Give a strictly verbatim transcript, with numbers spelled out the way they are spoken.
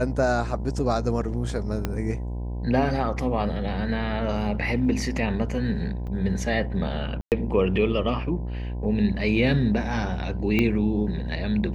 انت حبيته بعد مرموش لما جه؟ لا لا طبعا، انا انا بحب السيتي عامه من ساعه ما بيب جوارديولا راحوا، ومن ايام بقى اجويرو، من ايام